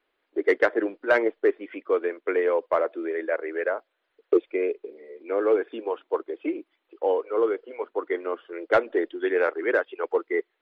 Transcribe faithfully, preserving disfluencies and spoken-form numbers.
de que hay que hacer un plan específico de empleo para Tudela y la Ribera, es que eh, no lo decimos porque sí, o no lo decimos porque nos encante Tudela y la Ribera, sino porque